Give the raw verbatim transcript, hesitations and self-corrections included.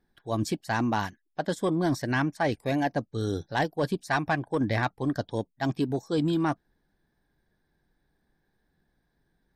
ท่วมสิบสามบ้านปัตตส่วนเมืองสนามไส้แขวงอัตตปือหลายกว่า สิบสามพัน คนได้รับผลกระทบดังที่บ่เคยมีมา